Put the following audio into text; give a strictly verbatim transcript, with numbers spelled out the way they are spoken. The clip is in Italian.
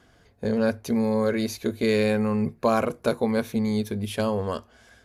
è un attimo il rischio che non parta come ha finito, diciamo, ma